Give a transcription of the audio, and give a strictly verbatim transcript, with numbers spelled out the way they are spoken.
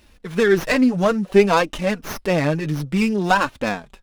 If there is any one thing I can't stand, it is being laughed at.